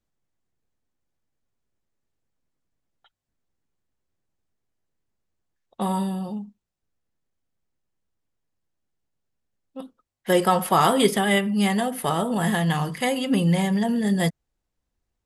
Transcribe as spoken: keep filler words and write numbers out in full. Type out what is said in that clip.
Ờ. Vậy còn phở thì sao em? Nghe nói phở ngoài Hà Nội khác với miền Nam lắm nên là